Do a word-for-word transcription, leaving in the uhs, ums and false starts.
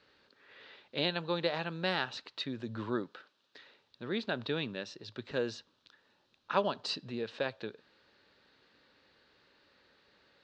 And I'm going to add a mask to the group. The reason I'm doing this is because I want the effect of